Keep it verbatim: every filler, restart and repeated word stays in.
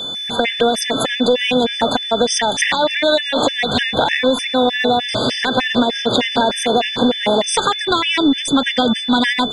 for us from doing and all kind of other stuff. I really don't feel like I always know that I'm part of my culture, so that I'm not